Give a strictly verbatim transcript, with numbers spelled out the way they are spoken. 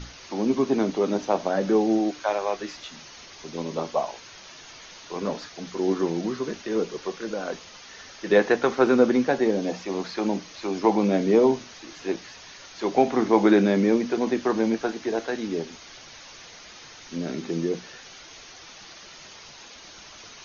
O único que não entrou nessa vibe é o cara lá da Steam, o dono da Valve. Falou, não, você comprou o jogo, o jogo é teu, é tua propriedade. E daí até estão fazendo a brincadeira, né? Se, eu, se, eu não, se o jogo não é meu, se, se, se eu compro o jogo e ele não é meu, então não tem problema em fazer pirataria. Né? Não, entendeu?